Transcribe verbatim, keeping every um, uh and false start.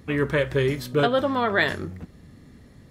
Your pet peeves, but a little more room.